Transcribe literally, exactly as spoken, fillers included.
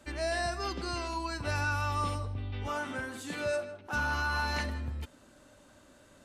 Never go without one measure high.